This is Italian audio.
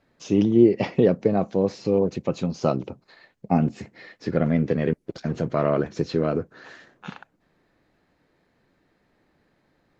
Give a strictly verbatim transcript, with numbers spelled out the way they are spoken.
Sigli e appena posso ci faccio un salto. Anzi, sicuramente ne rimango senza parole se ci vado.